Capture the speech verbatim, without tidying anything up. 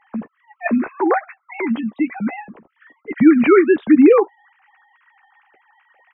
and the correct emergency command. If you enjoy this video,